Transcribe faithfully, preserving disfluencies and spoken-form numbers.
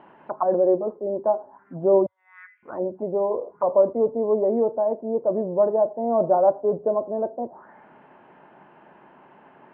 तो hard variable string का जो इनकी जो प्रॉपर्टी होती है वो यही होता है कि ये कभी बढ़ जाते हैं और ज़्यादा तेज चमकने लगते हैं,